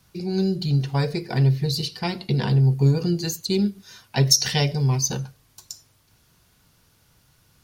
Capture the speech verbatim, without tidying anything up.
dient häufig eine Flüssigkeit in einem Röhrensystem als träge Masse.